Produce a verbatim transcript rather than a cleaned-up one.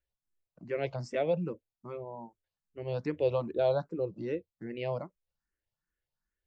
Yo no alcancé a verlo, no, no me dio tiempo, lo- la verdad es que lo olvidé, me venía ahora.